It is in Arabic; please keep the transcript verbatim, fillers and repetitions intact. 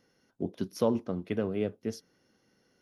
وبتتسلطن كده وهي بتسمع